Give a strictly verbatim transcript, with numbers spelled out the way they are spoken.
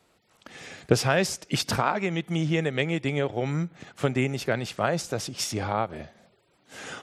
Das heißt, ich trage mit mir hier eine Menge Dinge rum, von denen ich gar nicht weiß, dass ich sie habe.